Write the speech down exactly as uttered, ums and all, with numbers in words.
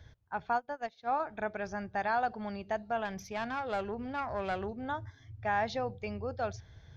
A falta d'això, representarà la Comunitat Valenciana l'alumne o l'alumna que haja obtingut el